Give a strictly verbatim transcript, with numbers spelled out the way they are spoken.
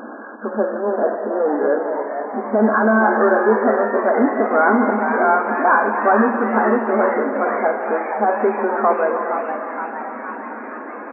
Personen erzählen wird. Ich kenne Anna, oder wir kennen uns über Instagram und ähm, ja, ich freue mich total, dass du heute im Podcast bist. Herzlich willkommen.